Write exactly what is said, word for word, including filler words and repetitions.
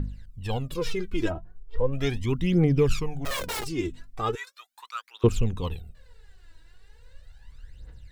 যন্ত্রশিল্পীরা ছন্দের জটিল নিদর্শনগুলো বাজিয়ে তাদের দক্ষতা প্রদর্শন করেন।